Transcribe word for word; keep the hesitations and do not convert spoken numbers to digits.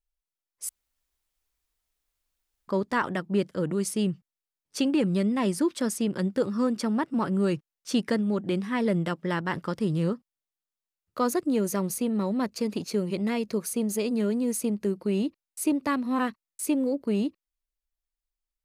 Cấu tạo đặc biệt ở đuôi sim. Chính điểm nhấn này giúp cho sim ấn tượng hơn trong mắt mọi người, chỉ cần một đến hai lần đọc là bạn có thể nhớ. Có rất nhiều dòng sim máu mặt trên thị trường hiện nay thuộc sim dễ nhớ như sim tứ quý, sim tam hoa, sim ngũ quý.